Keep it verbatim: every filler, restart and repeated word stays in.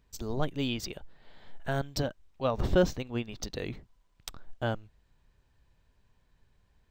slightly easier. And, uh, well, the first thing we need to do, um,